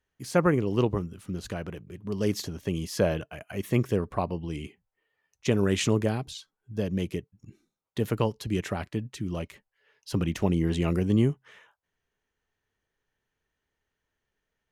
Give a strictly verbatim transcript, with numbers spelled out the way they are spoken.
separating it a little bit from this guy, but it, it relates to the thing he said. I, I think there are probably generational gaps that make it difficult to be attracted to like somebody twenty years younger than you.